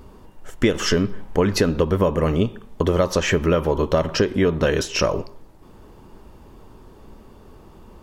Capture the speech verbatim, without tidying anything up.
W pierwszym policjant dobywa broni, odwraca się w lewo do tarczy i oddaje strzał.